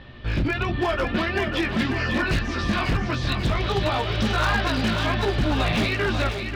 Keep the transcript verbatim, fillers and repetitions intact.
Middle what a winner give you. Release the suffer, it's the jungle outside. And the jungle full of haters.